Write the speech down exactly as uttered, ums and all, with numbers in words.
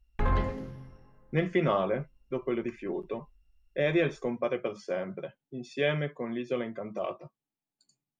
Nel finale, dopo il rifiuto, Ariel scompare per sempre, insieme con l'Isola Incantata.